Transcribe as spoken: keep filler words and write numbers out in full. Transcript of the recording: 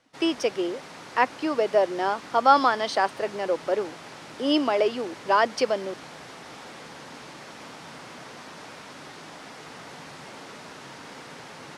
ಇತ್ತೀಚೆಗೆ ಅಕ್ಯುವೆದರ್‌ನ ಹವಾಮಾನ ಶಾಸ್ತ್ರಜ್ಞರೊಬ್ಬರು ಈ ಮಳೆಯು ರಾಜ್ಯವನ್ನು